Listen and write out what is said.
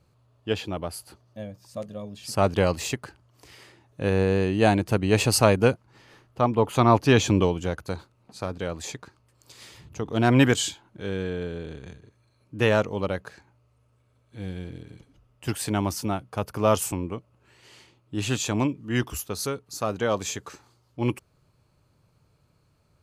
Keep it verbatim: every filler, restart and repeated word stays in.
yaşına bastı. Evet, Sadri Alışık. Sadri Alışık. Ee, yani tabii yaşasaydı tam doksan altı yaşında olacaktı Sadri Alışık. Çok önemli bir e, değer olarak e, Türk sinemasına katkılar sundu. Yeşilçam'ın büyük ustası Sadri Alışık. Unut